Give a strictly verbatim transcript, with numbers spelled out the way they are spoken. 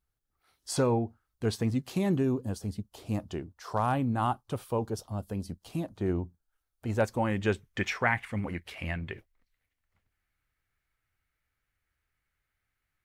So there's things you can do and there's things you can't do. Try not to focus on the things you can't do, because that's going to just detract from what you can do.